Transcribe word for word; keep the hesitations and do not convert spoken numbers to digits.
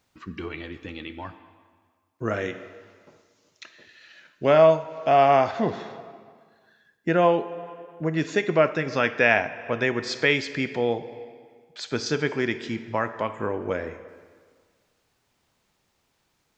from doing anything anymore. Right. Well, uh, whew. you know, when you think about things like that, when they would space people specifically to keep Mark Bunker away,